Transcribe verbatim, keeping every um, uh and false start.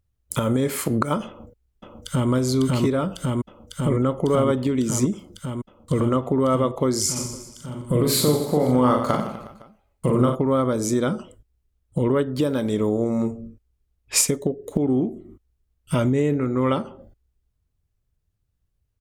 ameefuga, amazuukira, olunaku lw'abajulizi, olunaku lw'abakozi, olusooka omwaka, olunaku lw'abazira, olwajjananiro omu, ssekukkulu, ameenunula,